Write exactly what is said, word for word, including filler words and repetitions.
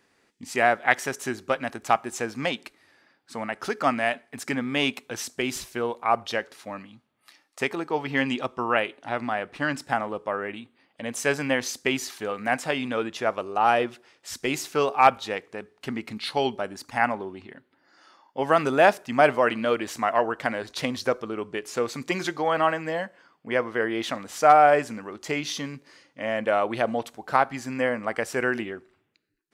You see I have access to this button at the top that says make. So when I click on that, it's going to make a space fill object for me. Take a look over here in the upper right. I have my appearance panel up already, and it says in there space fill, and that's how you know that you have a live space fill object that can be controlled by this panel over here. Over on the left, you might have already noticed my artwork kind of changed up a little bit. So some things are going on in there. We have a variation on the size and the rotation, and uh, we have multiple copies in there. And like I said earlier,